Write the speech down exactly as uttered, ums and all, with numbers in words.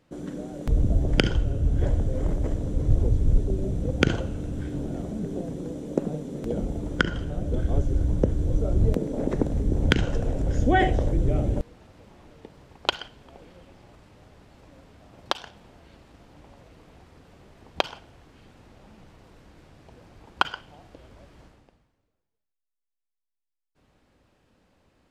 Switch! Good job.